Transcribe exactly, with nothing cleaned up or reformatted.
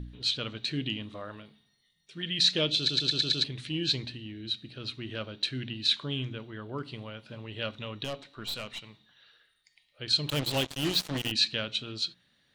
instead of a two D environment. three D Sketch is confusing to use because we have a two D screen that we are working with and we have no depth perception. I sometimes like to use three D sketches